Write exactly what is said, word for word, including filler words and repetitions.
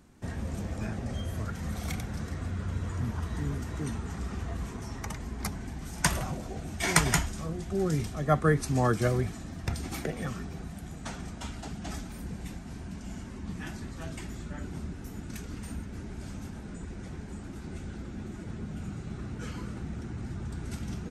Oh boy, I got brakes more, Joey. Damn.